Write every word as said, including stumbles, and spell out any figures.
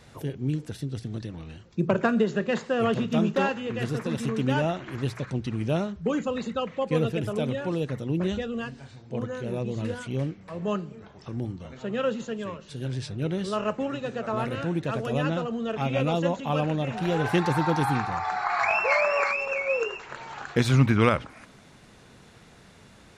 mil trescientos cincuenta y nueve. I per tant, des d'aquesta legitimitat i aquesta continuïtat, y de esta continuidad, vull felicitar al poble de Catalunya, al pueblo de Cataluña perquè ha donat porque ha dado una lección al món. Al mundo. Señoras y señores, señores y señores, la República Catalana, la República Catalana ha, la ha ganado a la monarquía del ciento cincuenta y cinco. Ese es un titular.